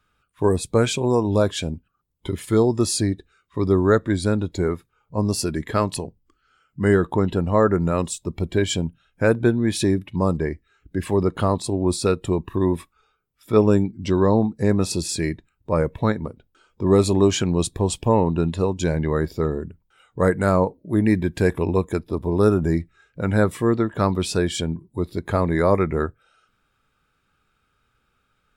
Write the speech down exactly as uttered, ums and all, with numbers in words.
for a special election to fill the seat for the representative on the City Council. Mayor Quentin Hart announced the petition had been received Monday before the council was set to approve filling Jerome Amos's seat by appointment. The resolution was postponed until January third. Right now, we need to take a look at the validity and have further conversation with the county auditor